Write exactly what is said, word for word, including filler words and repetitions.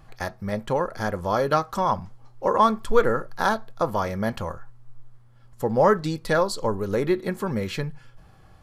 at mentor at avaya dot com or on Twitter at avaya mentor. For more details or related information,